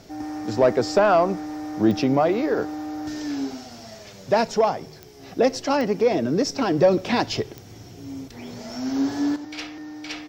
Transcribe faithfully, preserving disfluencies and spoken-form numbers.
It's like a sound reaching my ear. That's right. Let's try it again, and this time don't catch it.